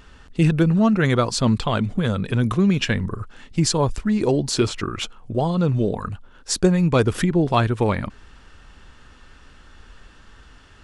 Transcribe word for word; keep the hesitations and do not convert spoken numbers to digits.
He had been wandering about some time when, in a gloomy chamber, he saw three old sisters, wan and worn, spinning by the feeble light of a lamp.